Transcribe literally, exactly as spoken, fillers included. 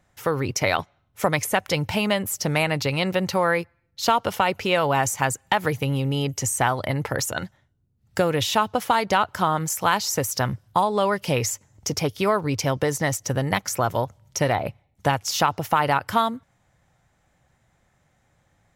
for retail. From accepting payments to managing inventory, Shopify P O S has everything you need to sell in person. Go to shopify.com slash system, all lowercase, to take your retail business to the next level today. That's shopify dot com.